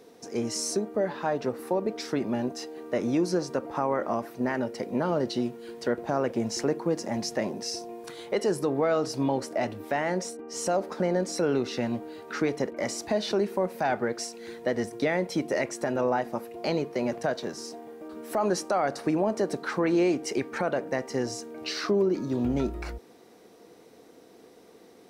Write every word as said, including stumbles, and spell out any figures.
A super hydrophobic treatment that uses the power of nanotechnology to repel against liquids and stains. It is the world's most advanced self-cleaning solution created especially for fabrics that is guaranteed to extend the life of anything it touches. From the start, we wanted to create a product that is truly unique.